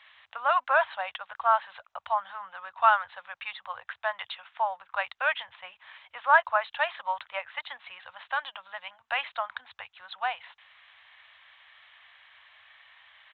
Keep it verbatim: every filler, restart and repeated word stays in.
The low birth rate of the classes upon whom the requirements of reputable expenditure fall with great urgency is likewise traceable to the exigencies of a standard of living based on conspicuous waste.